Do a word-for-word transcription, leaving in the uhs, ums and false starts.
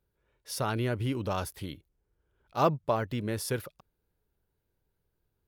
ثانیہ بھی اداس تھی۔ اب پارٹی میں صرف